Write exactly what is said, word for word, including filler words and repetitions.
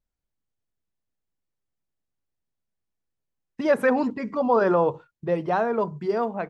Sí, ese es un tic como de los, de ya de los viejos